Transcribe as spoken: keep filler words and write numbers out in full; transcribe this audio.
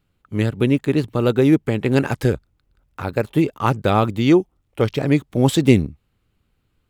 مہربٲنی کٔرتھ مہٕ لگٲوِو پینٹنگن اتھٕ ۔ اگر تُہۍ اتھ داغ دِیو ، تۄہہ چھِ امِكۍ پونسہٕ دِنۍ ۔